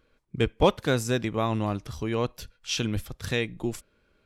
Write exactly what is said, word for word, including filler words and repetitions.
בפודקאסט זה דיברנו על תחויות של מפתחי גוף